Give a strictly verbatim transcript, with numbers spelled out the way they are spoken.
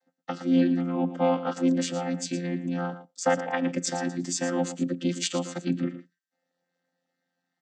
Adriel in Europa, auch in der Schweiz hier ja, seit einiger Zeit wieder sehr oft über Giftstoffe, über